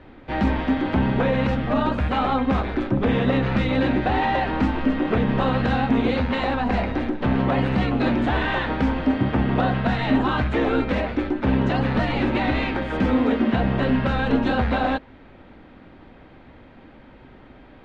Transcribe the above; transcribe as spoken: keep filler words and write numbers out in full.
Waiting for someone, really feeling bad. Waiting for love he ain't never had. Wasting good time, but playing hard to get. Just playing games, doing nothing but each other.